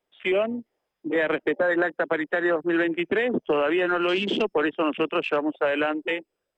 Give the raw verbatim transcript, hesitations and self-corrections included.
de respetar el acta paritaria dos mil veintitrés, todavía no lo hizo, por eso nosotros llevamos adelante